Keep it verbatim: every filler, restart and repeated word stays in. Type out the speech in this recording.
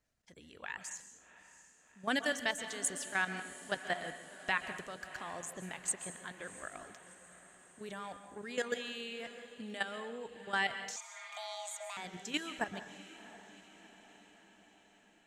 to the U S. One of those messages is from what the back of the book calls the Mexican underworld. We don't really know what these men do, but